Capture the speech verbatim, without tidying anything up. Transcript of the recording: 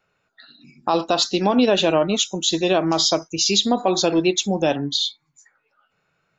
El testimoni de Jeroni es considera amb escepticisme pels erudits moderns.